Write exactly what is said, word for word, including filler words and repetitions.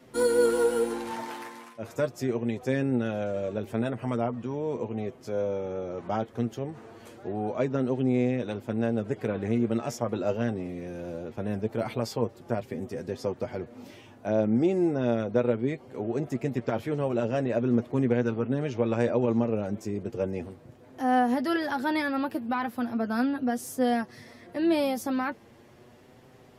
اخترتي اغنيتين للفنان محمد عبده، اغنيه بعد كنتم، وايضا اغنيه للفنانه ذكرى اللي هي من اصعب الاغاني. الفنانه ذكرى احلى صوت، بتعرفي انت قديش صوتها حلو. مين دربك وانت كنت بتعرفيهم هول الاغاني قبل ما تكوني بهذا البرنامج، ولا هي اول مره انت بتغنيهم؟ هدول الاغاني انا ما كنت بعرفهم ابدا، بس امي سمعت